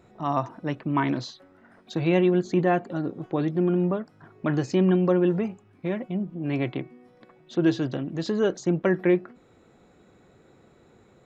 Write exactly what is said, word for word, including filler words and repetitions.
uh, like minus. So here you will see that uh, positive number, but the same number will be here in negative. So this is done. This is a simple trick